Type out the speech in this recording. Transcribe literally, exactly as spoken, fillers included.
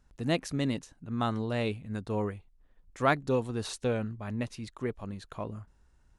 The next minute the man lay in the dory, dragged over the stern by Nettie's grip on his collar.